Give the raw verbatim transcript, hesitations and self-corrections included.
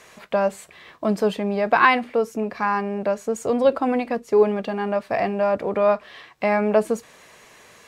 dass uns Social Media beeinflussen kann, dass es unsere Kommunikation miteinander verändert oder ähm, dass es